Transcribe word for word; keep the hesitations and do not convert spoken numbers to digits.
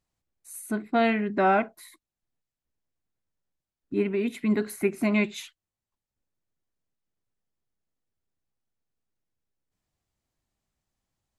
sıfır dört yirmi üç bin dokuz yüz seksen üç.